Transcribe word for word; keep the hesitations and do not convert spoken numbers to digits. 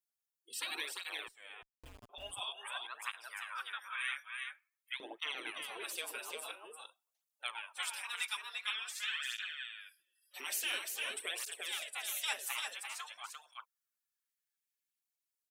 你三个六三个六工作人能咋能咋你的回给我给了个房子新房子，对吧？就是他的那个那个是还是完全是在现实这个生活生活。